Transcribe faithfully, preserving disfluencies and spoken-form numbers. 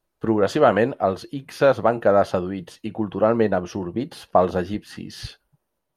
Progressivament, els hikses van quedar seduïts i culturalment absorbits pels egipcis.